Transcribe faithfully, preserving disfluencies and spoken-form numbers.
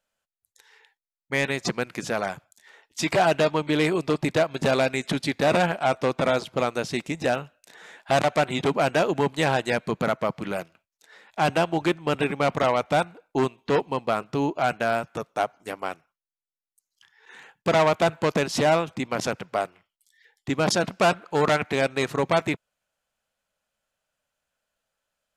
Manajemen gejala. Jika Anda memilih untuk tidak menjalani cuci darah atau transplantasi ginjal, harapan hidup Anda umumnya hanya beberapa bulan. Anda mungkin menerima perawatan untuk membantu Anda tetap nyaman. Perawatan potensial di masa depan. Di masa depan, orang dengan nefropati